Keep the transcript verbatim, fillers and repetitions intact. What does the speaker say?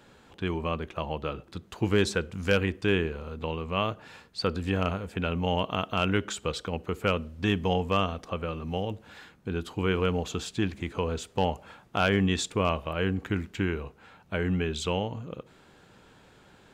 au vin de Clarendelle. De trouver cette vérité dans le vin, ça devient finalement un, un luxe parce qu'on peut faire des bons vins à travers le monde, mais de trouver vraiment ce style qui correspond à une histoire, à une culture, à une maison.